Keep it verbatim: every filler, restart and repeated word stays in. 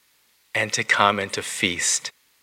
and to come and to feast